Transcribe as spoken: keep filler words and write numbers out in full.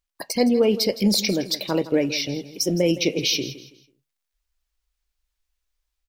Attenuator instrument calibration is a major issue.